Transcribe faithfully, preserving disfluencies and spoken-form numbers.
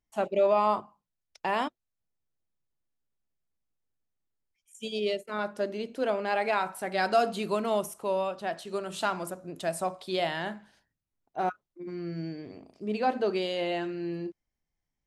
Saprova, eh? Sì, esatto, addirittura una ragazza che ad oggi conosco, cioè ci conosciamo, sap- cioè so chi è. Eh, mm, mi ricordo che mm,